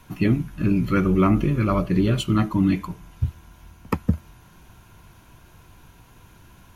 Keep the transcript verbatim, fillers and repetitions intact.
El redoblante de la batería suena con eco.